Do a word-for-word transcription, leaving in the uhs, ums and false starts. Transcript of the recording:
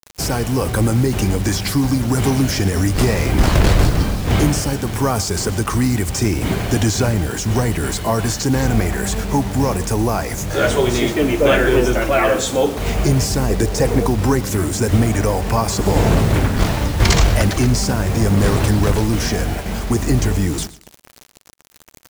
Inside look on the making of this truly revolutionary game. Inside the process of the creative team, the designers, writers, artists, and animators who brought it to life. That's what we need. It's going to be better than the cloud of smoke. Inside the technical breakthroughs that made it all possible. And inside the American Revolution, with interviews